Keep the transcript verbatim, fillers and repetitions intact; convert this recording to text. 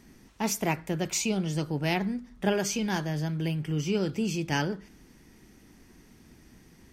Es tracta d'accions de govern relacionades amb la inclusió digital